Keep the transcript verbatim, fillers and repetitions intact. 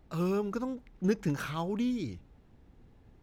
เออมันก็ต้องนึกถึงเขาดิ